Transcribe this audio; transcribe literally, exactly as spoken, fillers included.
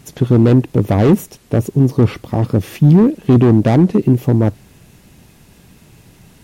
Experiment beweist, dass unsere Sprache viel redundante Informationen